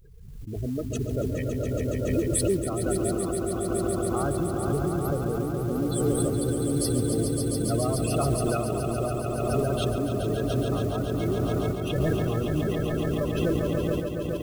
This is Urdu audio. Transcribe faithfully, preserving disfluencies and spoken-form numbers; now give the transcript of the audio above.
محمد اس کے دادا آج نواب شاہ ضلع شہر